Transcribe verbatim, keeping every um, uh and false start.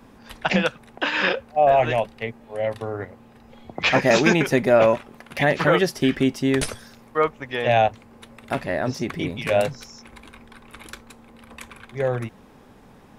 I don't... Oh, I y'all take forever. Okay, we need to go. Can I? Can broke, we just T P to you? Broke the game. Yeah. Okay, I'm TPing. Yes. We already.